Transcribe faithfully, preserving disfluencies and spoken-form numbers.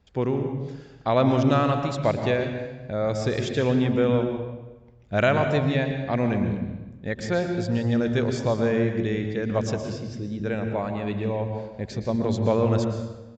sporu, ale možná na té Spartě si ještě loni byl relativně anonymní. Jak se změnily ty oslavy, kdy tě dvacet tisíc lidí tady na Pláně vidělo, jak se tam rozbalil neskutečný